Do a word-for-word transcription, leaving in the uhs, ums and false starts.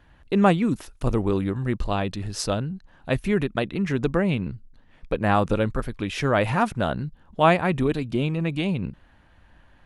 "In my youth," Father William replied to his son, "I feared it might injure the brain. But now that I'm perfectly sure I have none, why, I do it again and again."